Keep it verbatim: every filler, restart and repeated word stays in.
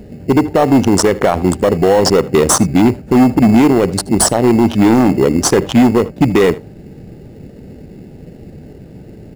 O deputado José Carlos Barbosa, P S B, foi o primeiro a discursar elogiando a iniciativa que deve